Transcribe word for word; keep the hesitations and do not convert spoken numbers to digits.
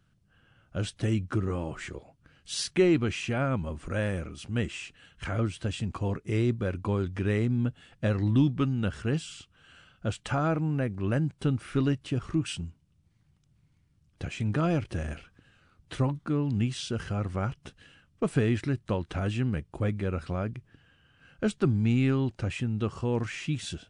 As te groshel, skeba sham of rares mish, chaus tashin cor eb er goil greim er luben na chris, as tarn eg lenten filletje chrusen. Tashin gairt er, troggel nis a charvat, verfeeslit dol tajim eg quegger a chlag, as de meal tashin de chor schiese,